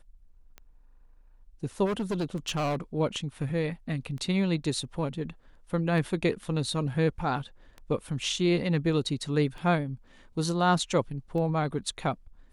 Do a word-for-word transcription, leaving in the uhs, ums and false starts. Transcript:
The thought of the little child watching for her and continually disappointed, from no forgetfulness on her part, but from sheer inability to leave home, was the last drop in poor Margaret's cup,